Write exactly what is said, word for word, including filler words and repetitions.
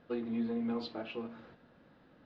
You can use any male spatula.